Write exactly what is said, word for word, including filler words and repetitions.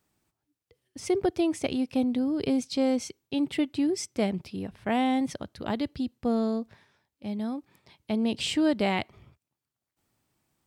Simple things that you can do is just introduce them to your friends or to other people, you know, and make sure that